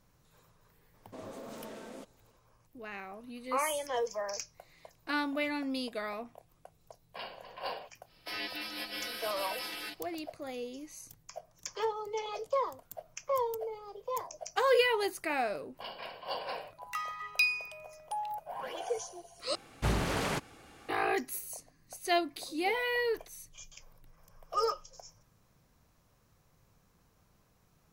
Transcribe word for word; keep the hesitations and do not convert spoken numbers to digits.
Wow, you just... I am over. Um, wait on me, girl. Girl. Woody, please. Go, Maddie, go. Go, Maddie, go. Oh, yeah, let's go. Oh, it's so cute.